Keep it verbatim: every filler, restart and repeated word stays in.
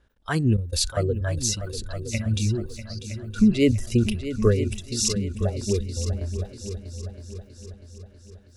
I know the scarlet night secret, and you, who did think it brave to sleep right with me.